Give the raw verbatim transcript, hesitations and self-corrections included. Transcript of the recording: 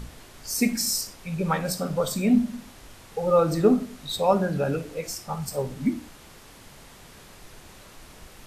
six into minus one for Cn, overall zero. Solve this value, x comes out to be